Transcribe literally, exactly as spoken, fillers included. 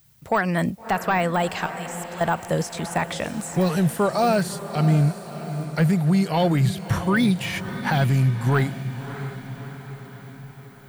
important, and that's why I like how they split up those two sections. Well, and for us, I mean, I think we always preach having great